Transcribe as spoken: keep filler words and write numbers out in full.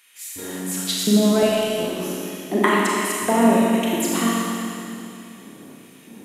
such as moraines and act as barrier against path.